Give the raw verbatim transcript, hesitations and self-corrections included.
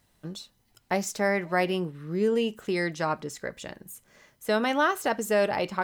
I started writing really clear job descriptions. So in my last episode, I talked